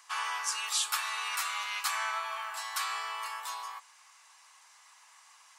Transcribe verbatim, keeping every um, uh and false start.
each waiting hour.